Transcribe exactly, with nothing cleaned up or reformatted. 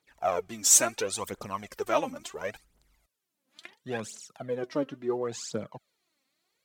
uh, being centers of economic development, right? Yes, I mean, I try to be always uh,